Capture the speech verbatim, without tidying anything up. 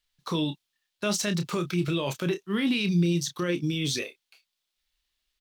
Cool. Does tend to put people off, but it really means great music.